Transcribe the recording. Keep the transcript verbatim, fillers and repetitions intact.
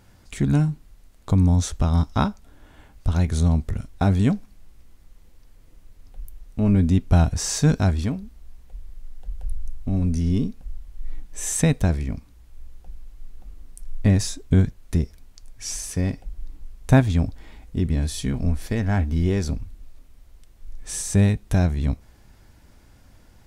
masculin commence par un A, par exemple avion. On ne dit pas ce avion, on dit cet avion. S E T, cet avion. Et bien sûr, on fait la liaison. Cet avion.